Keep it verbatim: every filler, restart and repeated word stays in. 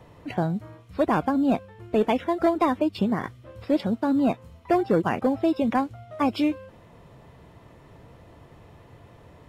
城福岛方面，北白川宫大飞骑马；茨城方面，东九馆宫飞剑罡、爱知。